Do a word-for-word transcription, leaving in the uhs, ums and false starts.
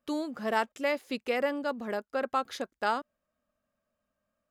तूं घरांतले फिके रंग भडक करपाक शकता?